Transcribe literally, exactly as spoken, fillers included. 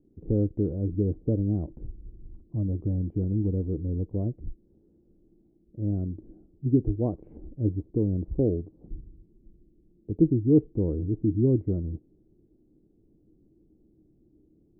the character as they're setting out on their grand journey, whatever it may look like. And we get to watch as the story unfolds. But this is your story. This is your journey.